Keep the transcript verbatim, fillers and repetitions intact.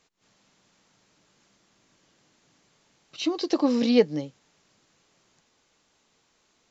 почему ты такой вредный